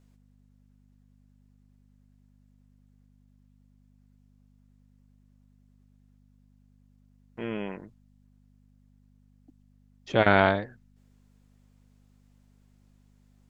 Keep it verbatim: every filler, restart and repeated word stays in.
อืมใช่